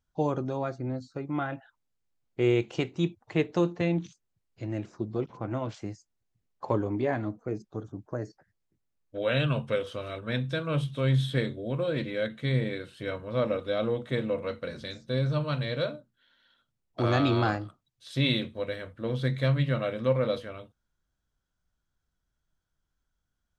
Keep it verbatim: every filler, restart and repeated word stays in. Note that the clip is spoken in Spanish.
Córdoba, si no estoy mal. Eh, ¿qué tipo, qué tótem en el fútbol conoces? Colombiano, pues, por supuesto. Bueno, personalmente no estoy seguro. Diría que si vamos a hablar de algo que lo represente de esa manera, Un animal. ah, sí, por ejemplo, sé que a Millonarios lo relacionan